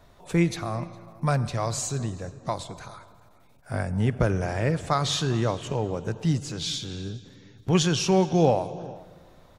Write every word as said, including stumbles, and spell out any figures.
非常慢条斯理地告诉他：哎，你本来发誓要做我的弟子时，不是说过